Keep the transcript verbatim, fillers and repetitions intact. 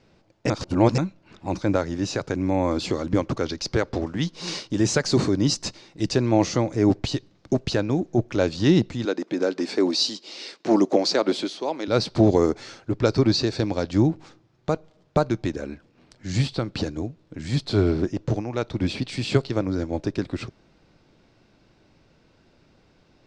de loin, en train d'arriver certainement sur Albi, en tout cas j'espère pour lui. Il est saxophoniste. Étienne Manchon est au, pi au piano, au clavier, et puis il a des pédales d'effet aussi pour le concert de ce soir, mais là c'est pour euh, le plateau de C F M Radio, pas, pas de pédales, juste un piano, juste, euh, et pour nous là tout de suite, je suis sûr qu'il va nous inventer quelque chose.